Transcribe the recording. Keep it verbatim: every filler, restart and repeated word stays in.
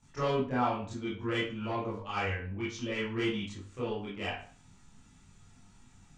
strode down to the great log of iron which lay ready to fill the gap.